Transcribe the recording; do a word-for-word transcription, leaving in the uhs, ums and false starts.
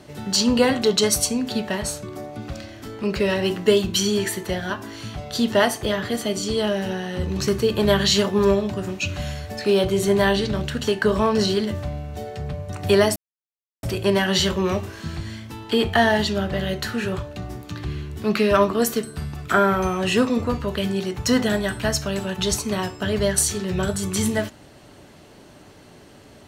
jingle de Justin qui passe, donc euh, avec Baby, et cetera qui passe, et après ça dit, euh, donc c'était énergie Rouen en revanche, parce qu'il y a des énergies dans toutes les grandes villes, et là c'était énergie Rouen, et euh, je me rappellerai toujours. Donc euh, en gros c'était un jeu concours pour gagner les deux dernières places pour aller voir Justin à Paris-Bercy le mardi dix-neuf.